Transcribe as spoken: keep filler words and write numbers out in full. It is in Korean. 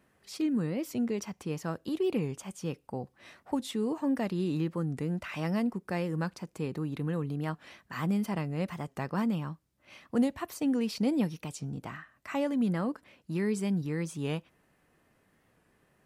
실물 싱글 차트에서 일 위를 차지했고 호주, 헝가리, 일본 등 다양한 국가의 음악 차트에도 이름을 올리며 많은 사랑을 받았다고 하네요. 오늘 팝스 잉글리시는 여기까지입니다. 카일리 미노그, Years and Years의